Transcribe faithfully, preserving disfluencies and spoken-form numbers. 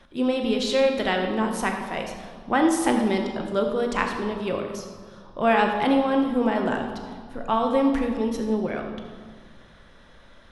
You may be assured that I would not sacrifice one sentiment of local attachment of yours, or of anyone whom I loved, for all the improvements in the world.